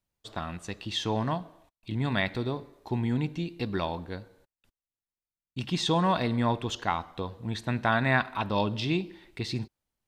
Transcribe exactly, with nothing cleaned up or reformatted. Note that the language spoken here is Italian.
sostanze. Chi sono? Il mio metodo, community e blog. Il chi sono è il mio autoscatto, un'istantanea ad oggi che si